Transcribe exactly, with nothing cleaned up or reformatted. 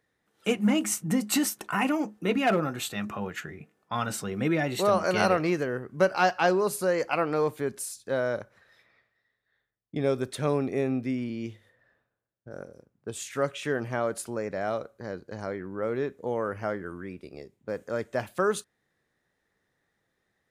It makes this just, I don't, maybe I don't understand poetry, honestly. Maybe I just well, don't get it. Well, and I don't either. But I, I will say, I don't know if it's, uh, you know, the tone in the uh, the structure and how it's laid out, has, how you wrote it, or how you're reading it. But like that first